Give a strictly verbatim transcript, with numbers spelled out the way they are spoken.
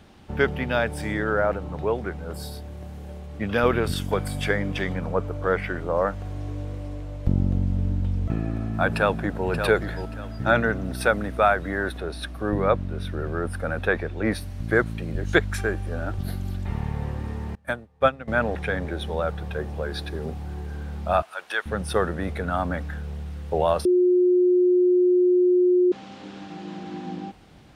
fifty nights a year out in the wilderness, you notice what's changing and what the pressures are. I tell people it tell took people, one hundred seventy-five years to screw up this river. It's going to take at least fifty to fix it, you know. And fundamental changes will have to take place too. Uh, a different sort of economic philosophy.